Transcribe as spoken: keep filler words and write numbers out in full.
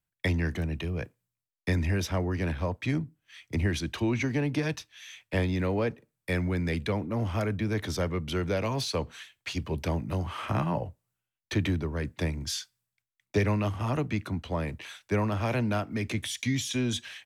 and you're going to do it. And here's how we're going to help you. And here's the tools you're going to get. And you know what? And when they don't know how to do that, because I've observed that also, people don't know how to do the right things. They don't know how to be compliant. They don't know how to not make excuses